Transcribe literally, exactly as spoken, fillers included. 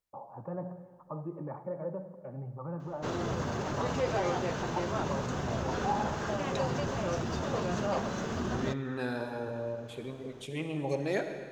هحكي لك، قصدي اللي هحكي لك عليه ده يعني ما بالك بقى لو انت مثلا Perché vai a cambiare? من آه، شيرين شيرين المغنية.